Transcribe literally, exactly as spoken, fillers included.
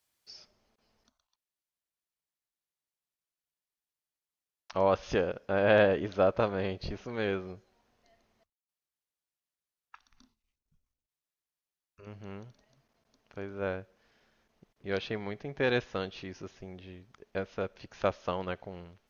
Óssea, é, exatamente, isso mesmo. Uhum, pois é. E eu achei muito interessante isso, assim, de essa fixação, né, com